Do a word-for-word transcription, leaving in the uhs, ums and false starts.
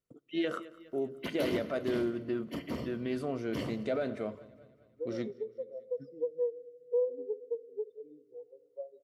Au pire, au pire, il n'y a pas de, de, de maison, je fais une cabane, tu vois. Où Ouais, je... mais c'est ça, là, si jamais euh, un nouveau projet de famille, j'ai entendu parler